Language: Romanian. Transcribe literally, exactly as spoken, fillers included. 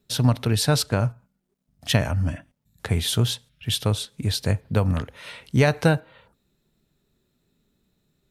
să mărturisească ce anume? Că Iisus Hristos este Domnul. Iată